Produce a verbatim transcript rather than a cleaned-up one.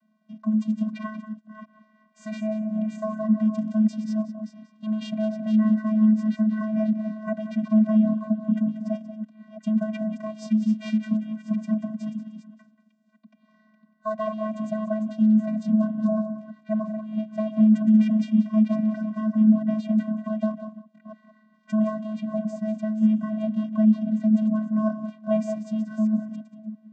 共计检查，四十日因搜恨被警方起诉，一名十六岁的男孩因刺伤他人而被指控犯有恐怖主义罪。警方称该袭击是出于讽刺动机。澳大利亚即将关停色情网络，人们呼吁在原住民社区开展更大规模的宣传活动。主要电视公司将于八月底关停色情网络，为司机和